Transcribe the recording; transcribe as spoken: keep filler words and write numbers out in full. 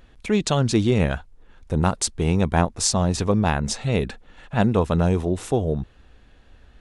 three times a year, the nuts being about the size of a man's head and of an oval form.